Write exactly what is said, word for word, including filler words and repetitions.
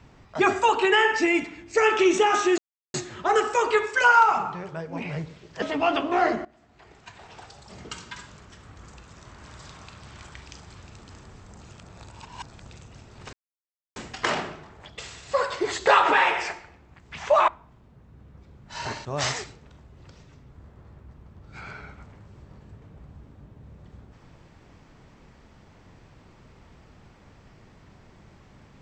You fucking emptied Frankie's ashes on the fucking floor! Do it, mate, what, mate? If it wasn't me! Fucking stop it! Fuck! All right.